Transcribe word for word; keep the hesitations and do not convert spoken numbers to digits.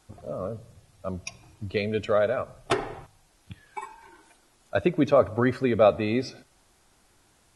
Oh, I'm game to try it out. I think we talked briefly about these